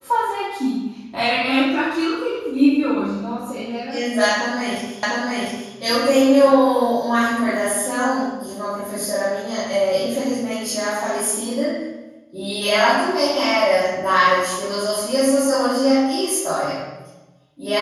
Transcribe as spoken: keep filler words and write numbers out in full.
fazer aqui? É, é para aquilo que ele vive hoje. Nossa, ele era... Exatamente, exatamente. Eu tenho uma recordação de uma professora minha, é, infelizmente já falecida, e ela também era da área de filosofia, sociologia e história. E